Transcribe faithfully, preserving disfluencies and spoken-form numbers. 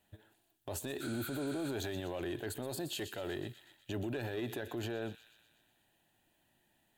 vlastně, když jsme to video zveřejňovali, tak jsme vlastně čekali, že bude hejt, jakože